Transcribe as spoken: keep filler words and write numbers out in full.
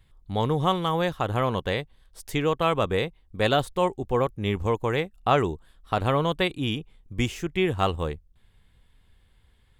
মনোহাল নাৱে সাধাৰণতে স্থিৰতাৰ বাবে বেলাষ্টৰ ওপৰত নিৰ্ভৰ কৰে আৰু সাধাৰণতে ই বিচ্যুতিৰ হাল হয়।